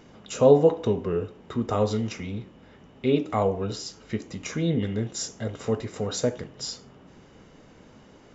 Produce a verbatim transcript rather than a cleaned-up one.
twelve October two thousand three, eight hours fifty-three minutes and forty-four seconds.